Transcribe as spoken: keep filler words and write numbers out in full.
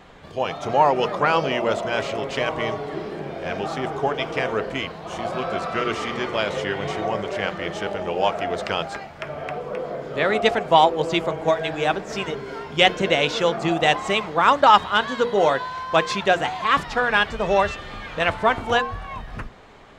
Point. Tomorrow we'll crown the U S national champion, and we'll see if Courtney can repeat. She's looked as good as she did last year when she won the championship in Milwaukee, Wisconsin. Very different vault we'll see from Courtney. We haven't seen it yet today. She'll do that same round off onto the board, but she does a half turn onto the horse, then a front flip,